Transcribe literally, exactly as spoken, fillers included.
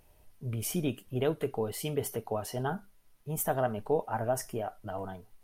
Bizirik irauteko ezinbestekoa zena Instagrameko argazkia da orain.